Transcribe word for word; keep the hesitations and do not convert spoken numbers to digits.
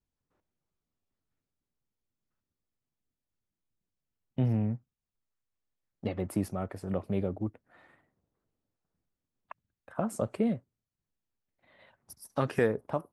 Mhm. Ja, wenn sie es mag, ist ja doch mega gut. Krass, okay. Okay, top.